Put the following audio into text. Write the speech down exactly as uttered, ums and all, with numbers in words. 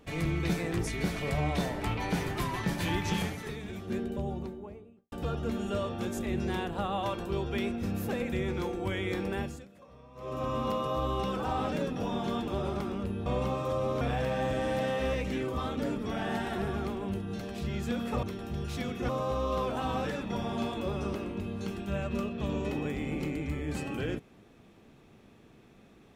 begin to crawl. Did you keep it all the way? But the love that's in that heart will be fading away, and that's a cold-hearted woman. Oh, drag you underground. She's a cold, she'll cold-hearted woman that will always live.